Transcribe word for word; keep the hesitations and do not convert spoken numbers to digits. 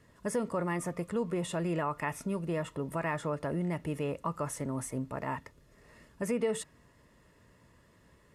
Az önkormányzati klub és a Lila Akác nyugdíjas klub varázsolta ünnepivé a kaszinó színpadát. Az idős